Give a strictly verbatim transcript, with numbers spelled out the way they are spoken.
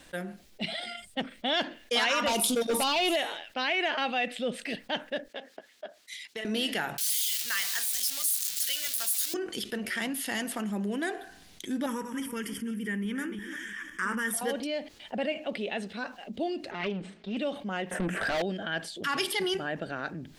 Er arbeitslos. Beide, beide arbeitslos gerade. Wäre mega. Nein, also ich muss dringend was tun. Ich bin kein Fan von Hormonen. Überhaupt nicht, wollte ich nie wieder nehmen. Aber es wird... Dir, aber denk, okay, also Punkt eins. Geh doch mal zum Frauenarzt und Hab ich Termin? Mal beraten.